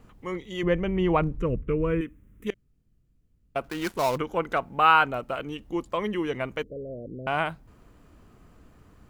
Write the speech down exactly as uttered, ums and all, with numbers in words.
มึงอีเวนต์มันมีวันจบด้วยเที่ยงตีสองทุกคนกลับบ้านอ่ะแต่อันนี้กูต้องอยู่อย่างนั้นไปตลอดนะ